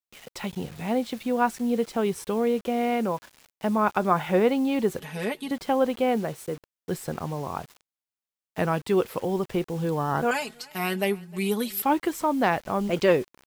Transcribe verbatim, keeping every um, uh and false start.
taking advantage of you, asking you to tell your story again? Or am I, am I hurting you? Does it hurt you to tell it again? They said, listen, I'm alive. And I do it for all the people who aren't. Correct. And they really focus on that. On They do.